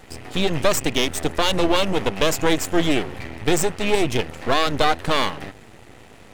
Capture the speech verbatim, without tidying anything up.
He investigates to find the one with the best rates for you. Visit the agent ron dot com.